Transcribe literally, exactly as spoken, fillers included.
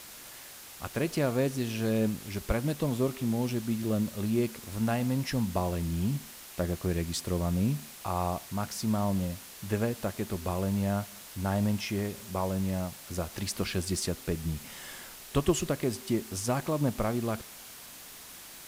A tretia vec je, že, že predmetom vzorky môže byť len liek v najmenšom balení, tak ako je registrovaný, a maximálne dve takéto balenia, najmenšie balenia za tristošesťdesiatpäť dní. Toto sú také tie základné pravidlá,